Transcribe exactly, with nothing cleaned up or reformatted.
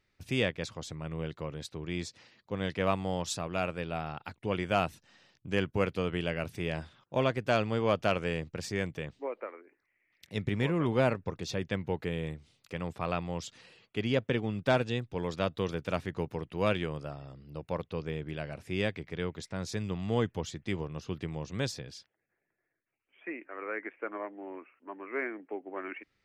que es José Manuel Coresturiz, con el que vamos a hablar de la actualidad del puerto de Vilagarcía. Hola, que tal? Moi boa tarde, presidente. Boa tarde. En primeiro lugar, porque xa hai tempo que, que non falamos, quería preguntarlle polos datos de tráfico portuario da, do porto de Vilagarcía, que creo que están sendo moi positivos nos últimos meses. Sí, a verdade é que este ano vamos, vamos ben, un pouco, bueno,